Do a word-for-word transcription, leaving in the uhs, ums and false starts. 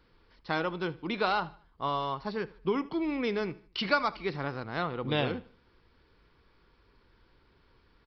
자, 여러분들 우리가 어, 사실 놀궁리는 기가 막히게 잘하잖아요, 여러분들. 네.